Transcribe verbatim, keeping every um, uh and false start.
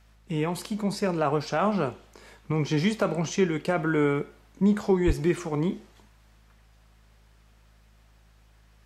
Et en ce qui concerne la recharge, donc j'ai juste à brancher le câble micro U S B fourni.